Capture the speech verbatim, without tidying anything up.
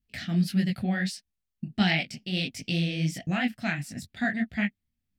comes with a course, but it is live classes, partner practice